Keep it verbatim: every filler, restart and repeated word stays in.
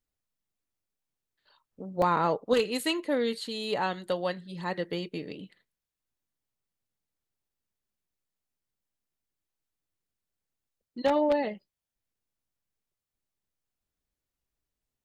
Wow. Wait, isn't Karuchi um the one he had a baby with? No way.